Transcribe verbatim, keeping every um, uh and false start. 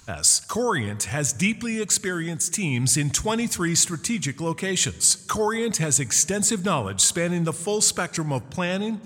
Corient has deeply experienced teams in twenty-three strategic locations. Corient has extensive knowledge spanning the full spectrum of planning,